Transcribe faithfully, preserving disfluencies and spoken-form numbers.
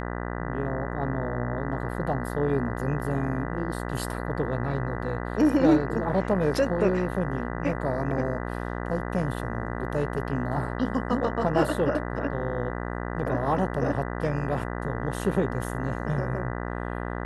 いや、あの、なんか普段そういうの全然意識したことがないので、いや、改めてこうちょっと、いうふうになんかあの、体験者の具体的な話を聞くと、なんか新たな発見があって面白いですね。